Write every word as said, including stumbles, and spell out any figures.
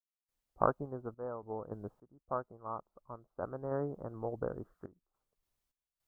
Parking is available in the city parking lots on Seminary and Mulberry Streets.